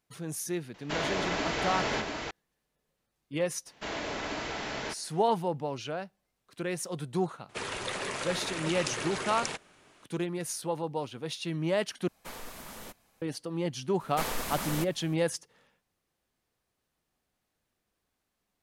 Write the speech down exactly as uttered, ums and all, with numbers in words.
ofensywy, tym narzędziem ataku jest Słowo Boże, które jest od Ducha. Weźcie miecz Ducha, którym jest Słowo Boże. Weźcie miecz, który jest to miecz Ducha, a tym mieczem jest